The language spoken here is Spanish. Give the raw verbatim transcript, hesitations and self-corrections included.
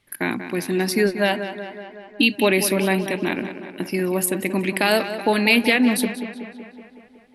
acá, pues en la ciudad, y por eso la internaron. Ha sido bastante complicado. Con ella no se